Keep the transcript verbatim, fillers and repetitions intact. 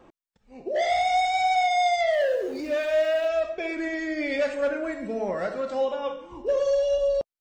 Woo! Yeah, baby! That's what I've been waiting for. That's what it's all about. Woo!